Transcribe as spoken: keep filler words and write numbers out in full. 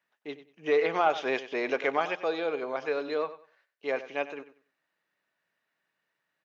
Y de- es más, este, lo que más le jodió, lo que más le dolió, que al final ter-